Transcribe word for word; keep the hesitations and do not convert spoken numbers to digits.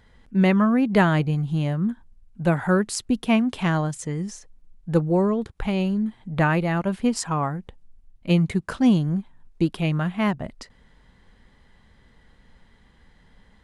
Memory died in him, the hurts became calluses, the world pain died out of his heart, and to cling became a habit.